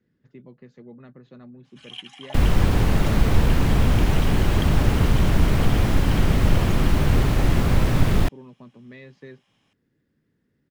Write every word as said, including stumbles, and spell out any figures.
tipo que se vuelve una persona muy superficial. Por unos cuantos meses.